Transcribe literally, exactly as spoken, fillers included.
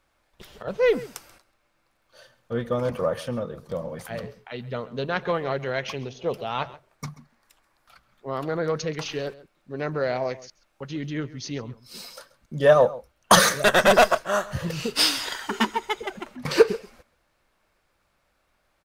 Are they? Are we going their direction or are they going away from I, me? I don't. They're not going our direction. They're still dark. Well, I'm gonna go take a shit. Remember, Alex, what do you do if you see them? Yell.